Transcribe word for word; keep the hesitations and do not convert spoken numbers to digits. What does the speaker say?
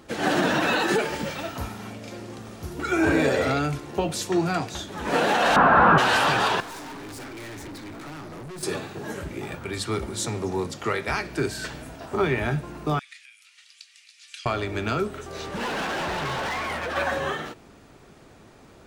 Oh, yeah, uh, Bob's Full House. Exactly anything to be proud of, is it? Yeah, but he's worked with some of the world's great actors. Oh, yeah? Like Kylie Minogue.